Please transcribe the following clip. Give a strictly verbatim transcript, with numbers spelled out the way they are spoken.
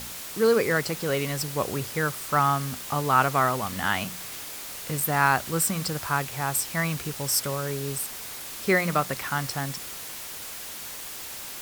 really what you're articulating is what we hear from a lot of our alumni, is that listening to the podcast, hearing people's stories, hearing about the content,